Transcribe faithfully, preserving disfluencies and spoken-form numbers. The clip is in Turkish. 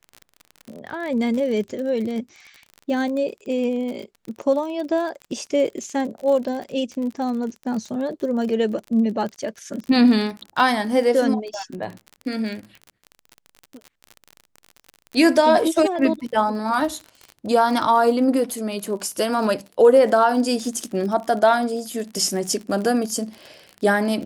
Aynen, evet, öyle. Yani, eee, Polonya'da, işte, sen orada eğitimini tamamladıktan sonra duruma göre ba mi bakacaksın? Hı hı. Aynen, hedefim o Dönme işi. yönde. Hı hı. Ya E, da şöyle güzel bir olur. plan var. Yani ailemi götürmeyi çok isterim ama oraya daha önce hiç gitmedim. Hatta daha önce hiç yurt dışına çıkmadığım için yani